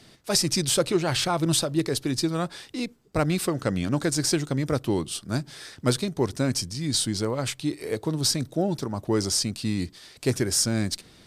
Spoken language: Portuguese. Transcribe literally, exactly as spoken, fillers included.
faz sentido, isso aqui eu já achava e não sabia que era espiritismo. Não. E para mim foi um caminho. Não quer dizer que seja o caminho para todos, né? Mas o que é importante disso, Isa, eu acho que é quando você encontra uma coisa assim que, que é interessante,